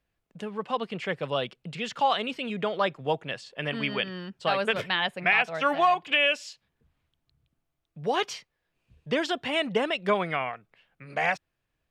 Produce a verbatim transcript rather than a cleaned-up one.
the Republican trick of like, just call anything you don't like wokeness, and then mm, we win. So that like, was what Madison Master said. Wokeness! What? There's a pandemic going on. Master